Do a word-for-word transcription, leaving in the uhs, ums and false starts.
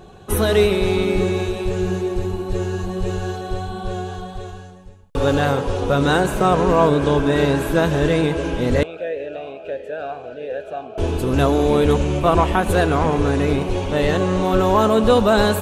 فما الروض بالزهر إليك إليك تهنئة تنول فرحة العمر فينمو الورد بس